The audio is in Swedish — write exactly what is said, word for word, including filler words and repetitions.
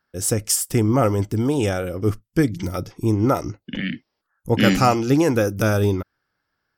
sex timmar, om inte mer, av uppbyggnad innan. Mm. Och mm. att handlingen där, där innan